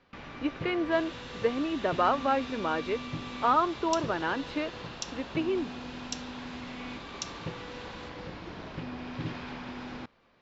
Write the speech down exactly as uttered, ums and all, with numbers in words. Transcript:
یِتھ کٔنۍ زن ذہنی دباو واجنہِ ماجہِ عام طور ونان چھِ زِ تِہنٛدۍ